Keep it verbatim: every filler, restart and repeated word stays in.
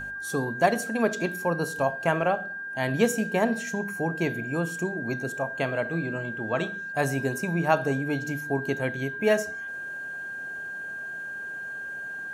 So that is pretty much it for the stock camera. And yes, you can shoot four K videos too with the stock camera too, you don't need to worry. As you can see, we have the U H D four K thirty F P S